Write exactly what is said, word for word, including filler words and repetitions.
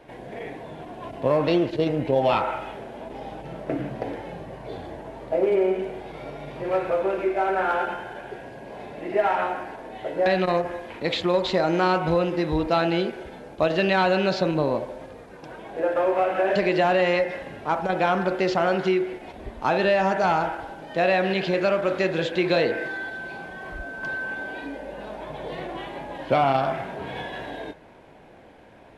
Provincing coba. Ini Shrimad Bhagavad ગીતાના ત્રીજા અધ્યાયનો એક શ્લોક છે અન્નાદ ભવંતિ ભૂતાની પર્જન્યાદ અન્ન સંભવ. છે કે જ્યારે આપના ગામ પ્રત્યે સાણંદથી આવી રહ્યા હતા ત્યારે એમની ખેતરો પ્રત્યે દ્રષ્ટિ ગઈ.